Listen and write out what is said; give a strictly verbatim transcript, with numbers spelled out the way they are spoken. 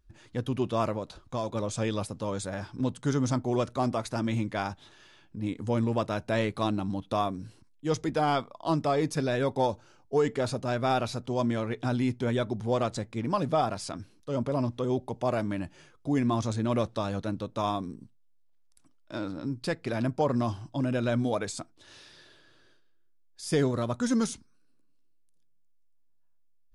ja tutut arvot kaukalossa illasta toiseen. Mutta kysymyshän kuuluu, että kantaako tämä mihinkään, niin voin luvata, että ei kanna, mutta jos pitää antaa itselleen joko oikeassa tai väärässä tuomio liittyen Jakub Voracekiin, niin mä olin väärässä. Toi on pelannut toi ukko paremmin kuin mä osasin odottaa, joten tota, tsekkiläinen porno on edelleen muodissa. Seuraava kysymys.